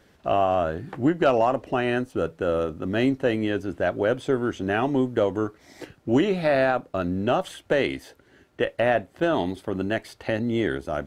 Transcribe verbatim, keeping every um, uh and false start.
Uh, we've got a lot of plans, but the, the main thing is, is that web server's now moved over. We have enough space to add films for the next ten years, I